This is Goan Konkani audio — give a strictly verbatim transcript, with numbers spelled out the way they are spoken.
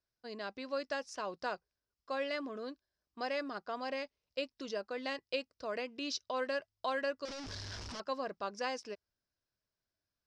खंयनापी वयतात सावथाक कळ्ळें म्हणून मरे म्हाका मरे एक तुज्या कडल्यान एक थोडे डीश ऑर्डर ऑर्डर करून म्हाका व्हरपाक जाय आसले.